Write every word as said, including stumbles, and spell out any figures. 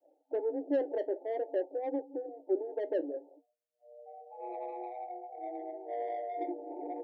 Como dice el profesor José Agustín Pulido Pérez.